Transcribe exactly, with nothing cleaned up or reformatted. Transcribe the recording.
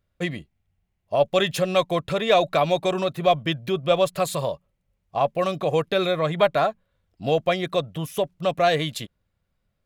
କହିବି, ଅପରିଚ୍ଛନ୍ନ କୋଠରୀ ଆଉ କାମ କରୁନଥିବା ବିଦ୍ୟୁତ୍ ବ୍ୟବସ୍ଥା ସହ ଆପଣଙ୍କ ହୋଟେଲରେ ରହିବାଟା ମୋ ପାଇଁ ଏକ ଦୁଃସ୍ୱପ୍ନ ପ୍ରାୟ ହେଇଚି।